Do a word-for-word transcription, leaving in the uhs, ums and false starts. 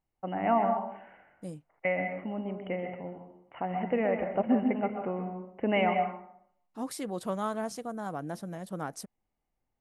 잖아요. 네. 네, 부모님께 더 잘 해드려야겠다는 생각도 드네요. 아, 혹시 뭐 전화를 하시거나 만나셨나요? 저는 아침